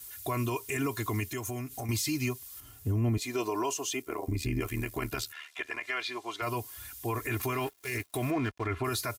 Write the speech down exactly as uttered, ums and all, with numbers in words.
cuando él lo que cometió fue un homicidio, un homicidio doloso, sí, pero homicidio a fin de cuentas, que tenía que haber sido juzgado por el fuero eh, común, por el fuero esta-